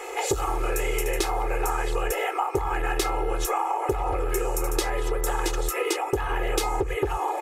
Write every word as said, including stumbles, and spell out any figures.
Some believe in all the lies, but in my mind I know what's wrong. All the human race would die, cause we don't die, it won't be long.